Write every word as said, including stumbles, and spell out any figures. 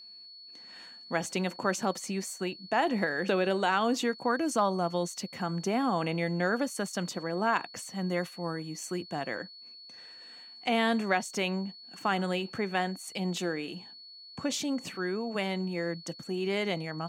Resting, of course, helps you sleep better. So it allows your cortisol levels to come down and your nervous system to relax, and therefore you sleep better. And resting, finally, prevents injury. Pushing through when you're depleted and your